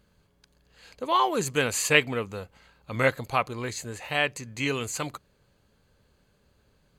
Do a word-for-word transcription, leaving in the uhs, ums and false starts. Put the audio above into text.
There have always been a segment of the American population that's had to deal in some